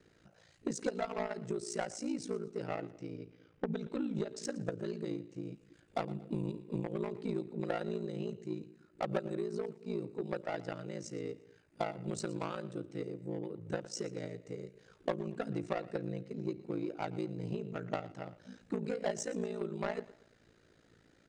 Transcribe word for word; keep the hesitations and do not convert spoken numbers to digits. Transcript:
इसके अलावा जो सियासी सूरत हाल थी वो बिल्कुल यकसर बदल गई थी। अब मुग़लों की हुक्मरानी नहीं थी, अब अंग्रेज़ों की हुकूमत आ जाने से मुसलमान जो थे वो दब से गए थे और उनका दिफा करने के लिए कोई आगे नहीं बढ़ रहा था, क्योंकि ऐसे में उलमाए